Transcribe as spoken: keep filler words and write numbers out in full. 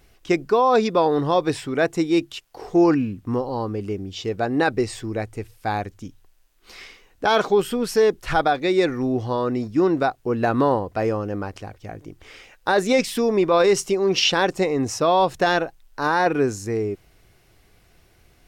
که گاهی با اونها به صورت یک کل معامله میشه و نه به صورت فردی. در خصوص طبقه روحانیون و علما بیان مطلب کردیم. از یک سو میبایستی اون شرط انصاف در عرض